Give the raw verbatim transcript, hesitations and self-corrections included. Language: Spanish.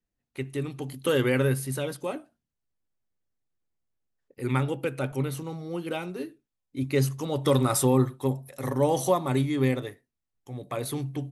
que tiene un poquito de verde, ¿sí sabes cuál? El mango petacón es uno muy grande y que es como tornasol, co- rojo, amarillo y verde, como parece un, tu-